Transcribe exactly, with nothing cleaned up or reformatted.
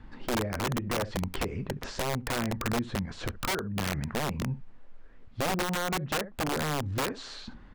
he added, addressing Kate, at the same time producing a superb diamond ring. "You will not object to wearing this?"